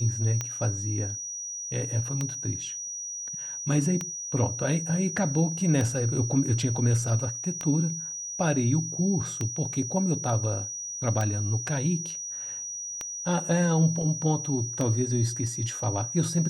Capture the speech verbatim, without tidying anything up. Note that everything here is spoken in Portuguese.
né, que fazia. É, é, foi muito triste. Mas aí, pronto, aí, aí acabou que nessa época eu, come- eu tinha começado a arquitetura, parei o curso, porque como eu estava trabalhando no CAIC, ah, é um, um ponto, talvez eu esqueci de falar, eu sempre